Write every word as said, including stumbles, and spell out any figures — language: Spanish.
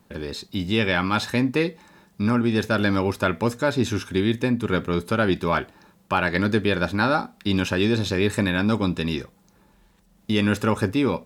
y llegue a más gente, no olvides darle me gusta al podcast y suscribirte en tu reproductor habitual para que no te pierdas nada y nos ayudes a seguir generando contenido. Y en nuestro objetivo